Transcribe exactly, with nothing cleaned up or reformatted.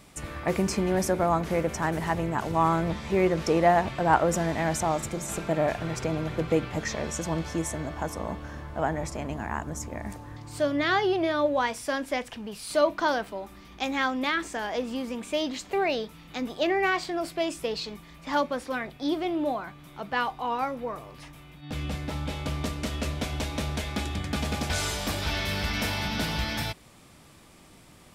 Our continuous over a long period of time and having that long period of data about ozone and aerosols gives us a better understanding of the big picture. This is one piece in the puzzle of understanding our atmosphere. So now you know why sunsets can be so colorful and how NASA is using SAGE three and the International Space Station to help us learn even more about our world.